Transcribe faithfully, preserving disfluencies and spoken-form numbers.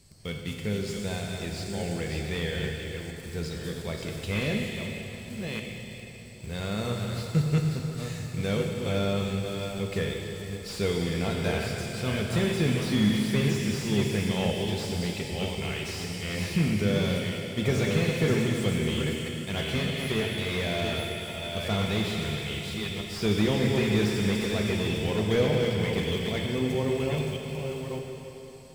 But because that is already there, it doesn't look like it can? No. Nope. Um, okay. So, not that. So I'm attempting to fence this little thing off just to make it look nice. And, uh, because I can't fit a roof underneath, and I can't fit a, uh, a foundation underneath. So the only thing is to make it like a little water well, make it look like a little water well.